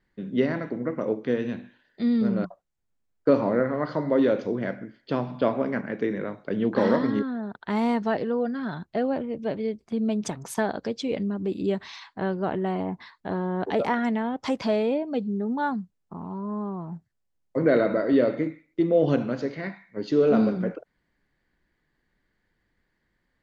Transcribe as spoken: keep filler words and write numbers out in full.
giá nó cũng rất là ok nha. Nên là Ừ. cơ hội đó nó không bao giờ thủ hẹp cho cho cái ngành i tê này đâu, tại nhu cầu rất là nhiều. À, à vậy luôn á hả? Ê, vậy, vậy thì thì mình chẳng sợ cái chuyện mà bị ờ, gọi là ờ, a i nó thay thế mình đúng không? Ồ. Vấn đề là bây giờ cái cái mô hình nó sẽ khác. Hồi xưa là mình phải Ừ.